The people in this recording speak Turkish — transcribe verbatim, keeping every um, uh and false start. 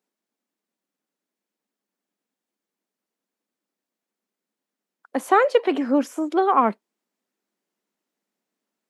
E, sence peki hırsızlığı art